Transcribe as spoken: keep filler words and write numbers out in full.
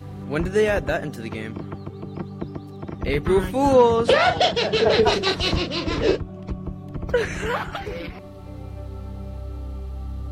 When did they add that into the game? April Fools!